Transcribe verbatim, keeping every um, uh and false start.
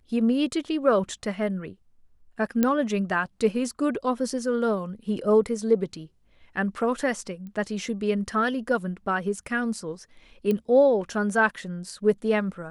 He immediately wrote to Henry, acknowledging that to his good offices alone he owed his liberty, and protesting that he should be entirely governed by his counsels in all transactions with the emperor.